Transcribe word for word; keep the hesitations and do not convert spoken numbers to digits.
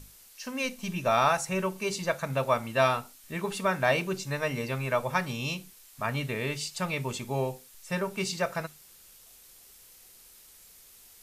추미애 티비가 새롭게 시작한다고 합니다. 일곱 시 반 라이브 진행할 예정이라고 하니 많이들 시청해보시고 새롭게 시작하는